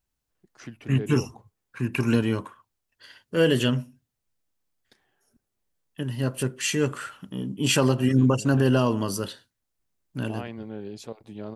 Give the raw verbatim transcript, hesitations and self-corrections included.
Kültürleri Kültür. yok. Kültürleri yok. Öyle canım. Yani yapacak bir şey yok. Ee, İnşallah dünyanın başına bela olmazlar. Öyle. Aynen öyle. İnşallah dünyanın